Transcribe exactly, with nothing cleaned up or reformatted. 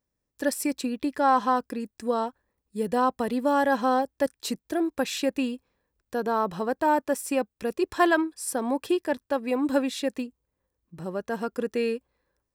पत्रस्य चीटिकाः क्रीत्वा यदा परिवारः तत् चित्रं पश्यति तदा भवता तस्य प्रतिफलं सम्मुखीकर्तव्यं भविष्यति। भवतः कृते